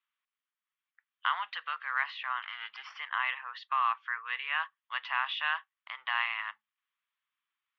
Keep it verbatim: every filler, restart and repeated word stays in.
I want to book a restaurant in a distant Idaho spa for Lydia, Latasha, and Diane.